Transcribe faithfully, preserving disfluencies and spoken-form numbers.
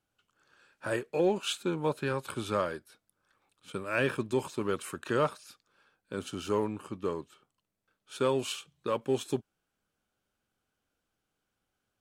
Hij oogstte wat hij had gezaaid. Zijn eigen dochter werd verkracht en zijn zoon gedood. Zelfs de apostel